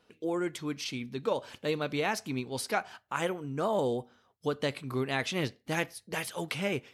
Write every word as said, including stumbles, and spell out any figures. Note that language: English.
in order to achieve the goal. Now, you might be asking me, well, Scott, I don't know what that congruent action is. That's that's okay.